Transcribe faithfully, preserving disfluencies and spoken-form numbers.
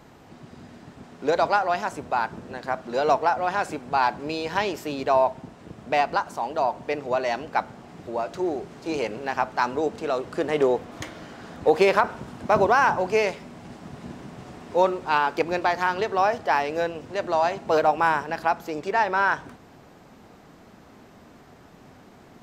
เหลือดอกละหนึ่งร้อยห้าสิบบาทนะครับเหลือดอกละหนึ่งร้อยห้าสิบบาทมีให้สี่ดอกแบบละสองดอกเป็นหัวแหลมกับหัวทู่ที่เห็นนะครับตามรูปที่เราขึ้นให้ดูโอเคครับปรากฏว่าโอเคโอนอ่าเก็บเงินปลายทางเรียบร้อยจ่ายเงินเรียบร้อยเปิดออกมานะครับสิ่งที่ได้มา